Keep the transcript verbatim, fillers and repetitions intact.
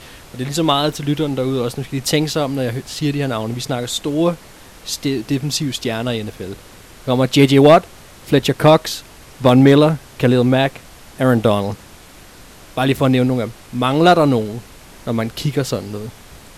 Og det er lige så meget til lytteren derude også. Nu skal I tænke sig om, når jeg siger de her navne. Vi snakker store st- defensive stjerner i N F L. Der kommer J J Watt, Fletcher Cox, Von Miller, Khalil Mack, Aaron Donald. Bare lige for at nævne nogle af dem. Mangler der nogen, når man kigger sådan noget?